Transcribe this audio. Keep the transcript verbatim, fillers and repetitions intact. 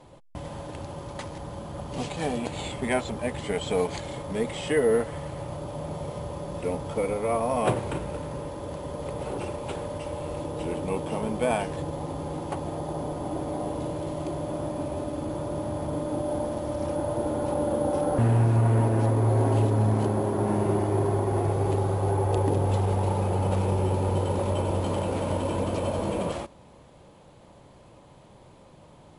Okay, we got some extra, so make sure don't cut it all off. There's no coming back.